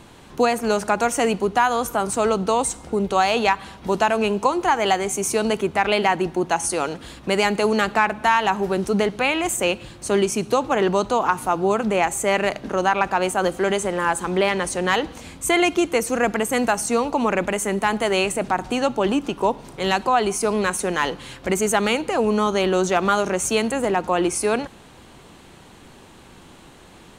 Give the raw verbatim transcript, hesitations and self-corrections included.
Pues los catorce diputados, tan solo dos junto a ella, votaron en contra de la decisión de quitarle la diputación. Mediante una carta, la Juventud del P L C solicitó por el voto a favor de hacer rodar la cabeza de Flores en la Asamblea Nacional, se le quite su representación como representante de ese partido político en la coalición nacional. Precisamente uno de los llamados recientes de la coalición